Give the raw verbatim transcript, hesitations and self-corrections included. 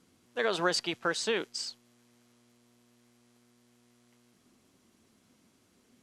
There goes Risky Pursuits.